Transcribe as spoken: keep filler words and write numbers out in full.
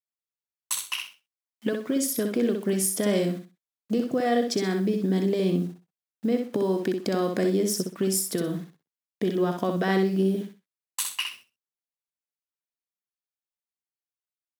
Lukristo ki lukristayo gikwero ceng abic maleng me por pi to pa Yecu Kristo pi lwoko balgi.